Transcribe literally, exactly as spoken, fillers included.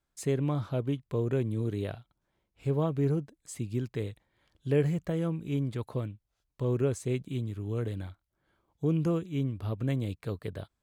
ᱥᱮᱨᱢᱟ ᱦᱟᱹᱵᱤᱡ ᱯᱟᱹᱣᱨᱟᱹ ᱧᱩ ᱨᱮᱭᱟᱜ ᱦᱮᱣᱟ ᱵᱤᱨᱩᱫᱷ ᱥᱤᱜᱤᱞᱛᱮ ᱞᱟᱹᱲᱦᱟᱹᱭ ᱛᱟᱭᱚᱢ ᱤᱧ ᱡᱚᱠᱷᱚᱱ ᱯᱟᱹᱣᱨᱟᱹ ᱥᱮᱡᱽ ᱤᱧ ᱨᱩᱣᱟᱹᱲ ᱮᱱᱟ ᱩᱱᱫᱚ ᱤᱧ ᱵᱷᱟᱵᱽᱱᱟᱧ ᱟᱹᱭᱠᱟᱹᱣ ᱠᱮᱫᱟ ᱾